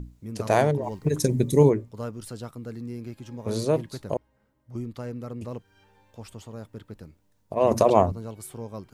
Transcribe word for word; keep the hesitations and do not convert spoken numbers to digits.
تتعامل مع قلة البترول. Кудай буйрса жакында линейинге жумага келип кетем. Буюм тайымдарымды алып коштошор аяк берип кетем. اه طبعا. Жалгыз суроо калды.